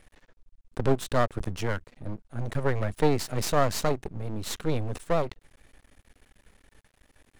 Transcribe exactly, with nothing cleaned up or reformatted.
The boat stopped with a jerk, and uncovering my face, I saw a sight that made me scream with fright.